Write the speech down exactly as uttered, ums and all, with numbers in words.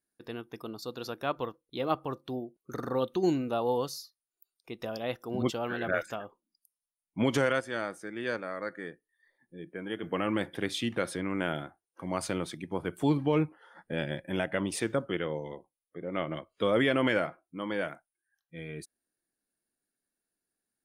tenerte con nosotros acá por, y además por tu rotunda voz, que te agradezco mucho haberme prestado. Muchas gracias, Elías. La verdad que eh, tendría que ponerme estrellitas en una, como hacen los equipos de fútbol, eh, en la camiseta, pero, pero no, no, todavía no me da, no me da. Eh,